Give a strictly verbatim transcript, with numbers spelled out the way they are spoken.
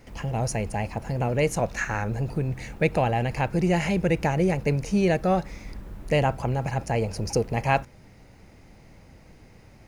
ทางเราใส่ใจครับทางเราได้สอบถามทางคุณไว้ก่อนแล้วนะครับเพื่อที่จะให้บริการได้อย่างเต็มที่แล้วก็ได้รับความน่าประทับใจอย่างสูงสุดนะครับ